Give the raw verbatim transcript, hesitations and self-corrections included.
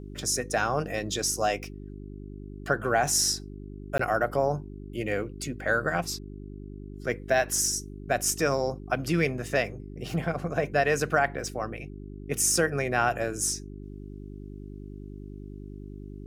to sit down and just like progress an article, you know, two paragraphs. Like that's, that's still, I'm doing the thing, you know, like that is a practice for me. It's certainly not as